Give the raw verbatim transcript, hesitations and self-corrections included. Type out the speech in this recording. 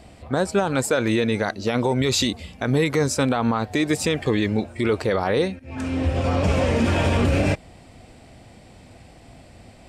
မတ်လ၂၄ရက်နေ့ကရန်ကုန်မြို့ရှိ American Center မှာတေးသချင်းဖျော်ဖြေမှုပြုလုပ်ခဲ့ပါတယ်